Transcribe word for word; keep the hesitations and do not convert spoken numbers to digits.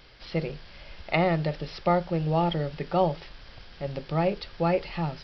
city, and of the sparkling water of the Gulf, and the bright white house